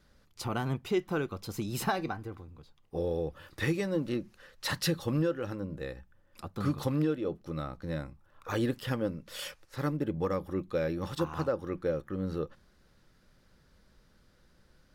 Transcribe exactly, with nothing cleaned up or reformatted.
저라는 필터를 거쳐서 이상하게 만들어 보는 거죠. 어, 대개는 이제 자체 검열을 하는데 어떤 그 거? 검열이 없구나. 그냥 아 이렇게 하면 사람들이 뭐라 그럴 거야. 이거 허접하다 아. 그럴 거야. 그러면서